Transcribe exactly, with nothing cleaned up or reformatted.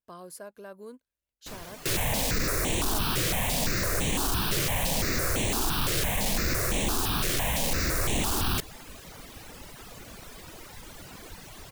पावसाक लागून शारांत